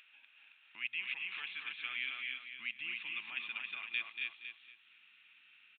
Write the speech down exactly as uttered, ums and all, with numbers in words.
Redeemed from curses and failures, redeemed from the mindset of darkness.